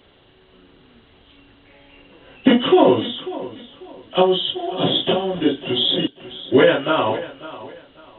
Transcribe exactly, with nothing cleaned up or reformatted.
Because I was so astounded to see where now